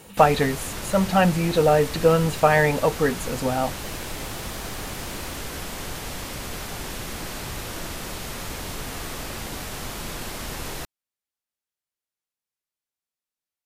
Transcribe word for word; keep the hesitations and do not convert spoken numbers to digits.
Fighters sometimes utilized guns firing upwards as well.